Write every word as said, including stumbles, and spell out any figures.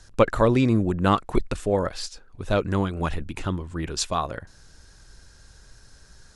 But Carlini would not quit the forest without knowing what had become of Rita's father.